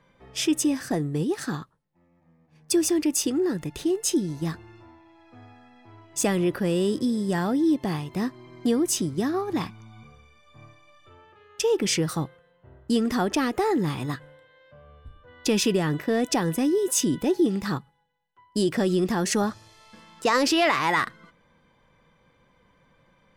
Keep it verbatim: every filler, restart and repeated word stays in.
世界很美好，就像这晴朗的天气一样。向日葵一摇一摆地扭起腰来。这个时候，樱桃炸弹来了。这是两颗长在一起的樱桃。一颗樱桃说：“僵尸来了。”